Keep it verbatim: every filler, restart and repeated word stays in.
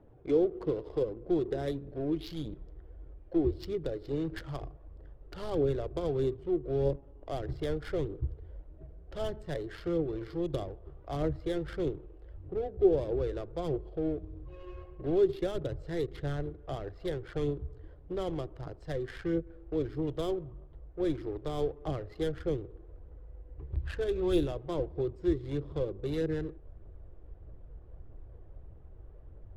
游客和古代古迹古迹的警察，他为了保卫祖国而献身，他才是为主导而献身。如果为了保护国家的财产而献身，那么他才是为主导为主导而献身。谁为了保护自己和别人